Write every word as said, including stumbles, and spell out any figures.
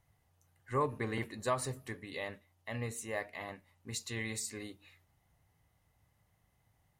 Roque believed Joseph to be an amnesiac and mysteriously